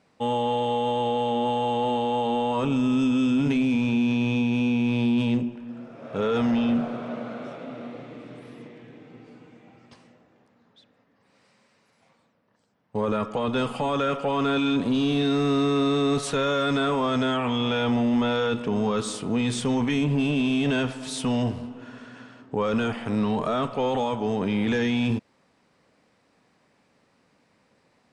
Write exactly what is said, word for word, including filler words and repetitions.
آمين. ولقد خلقنا الإنسان ونعلم ما توسوس به نفسه ونحن أقرب إليه